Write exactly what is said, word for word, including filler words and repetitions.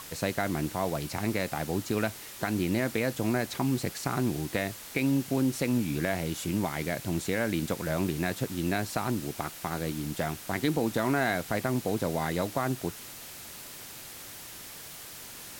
世界文化遺產嘅大堡礁咧，近年咧被一種咧侵蝕珊瑚嘅荊冠星魚咧係損壞嘅，同時咧連續兩年咧出現咧珊瑚白化嘅現象。環境部長咧費登堡就話有關活